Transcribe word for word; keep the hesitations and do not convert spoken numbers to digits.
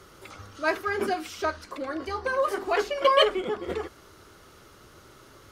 My friends have shucked corn dildos? Question mark?